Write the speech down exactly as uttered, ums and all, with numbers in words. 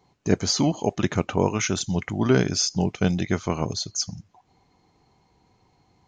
Der Besuch obligatorisches Module ist notwendige Voraussetzung.